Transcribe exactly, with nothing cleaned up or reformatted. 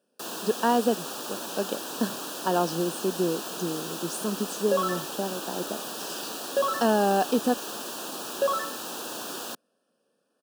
De A à Z. Ouais. Ok. Alors je vais essayer de, de, de synthétiser de manière claire étape par étape. Euh, étape